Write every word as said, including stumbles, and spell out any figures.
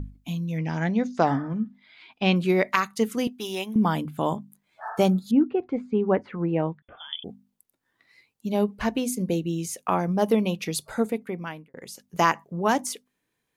and you're not on your phone and you're actively being mindful, then you get to see what's real. You know, puppies and babies are Mother Nature's perfect reminders that what's